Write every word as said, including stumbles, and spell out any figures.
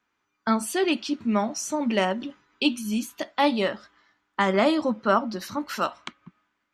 Un seul équipement semblable existe ailleurs, à l'aéroport de Francfort.